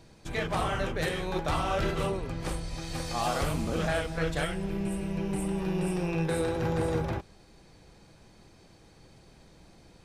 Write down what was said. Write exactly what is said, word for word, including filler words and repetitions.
के बाण पे उतार दो, आरंभ है प्रचंड।